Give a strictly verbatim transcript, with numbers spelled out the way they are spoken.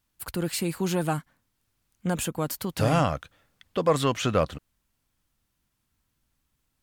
w których się ich używa. Na przykład tutaj. Tak, to bardzo przydatne.